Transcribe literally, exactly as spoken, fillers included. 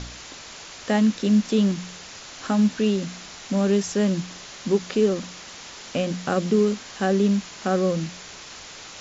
Tan Kim Ching, Humphrey Morrison Burkill, and Abdul Halim Haron.